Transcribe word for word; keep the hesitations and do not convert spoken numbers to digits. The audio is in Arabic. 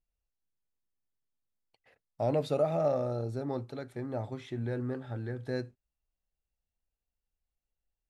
انا بصراحه زي ما قلت لك فاهمني، هخش اللي هي المنحه اللي هي بتاعت